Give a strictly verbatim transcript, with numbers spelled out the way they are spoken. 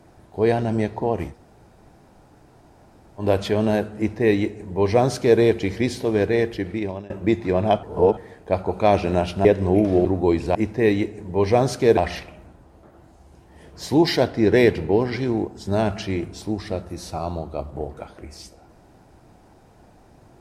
koja nam je korist? Onda će ona i te božanske reči, Hristove reči biti onako, kako kaže naš na jedno uvo, drugo iza. I te božanske reči. Slušati reč Božju znači slušati samoga Boga Hrista.